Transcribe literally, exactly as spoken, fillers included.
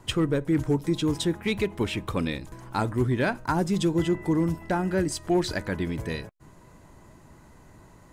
বছরব্যাপী ভর্তি চলছে ক্রিকেট প্রশিক্ষণে। আগ্রহীরা আজই যোগাযোগ করুন টাঙ্গাইল স্পোর্টস একাডেমিতে।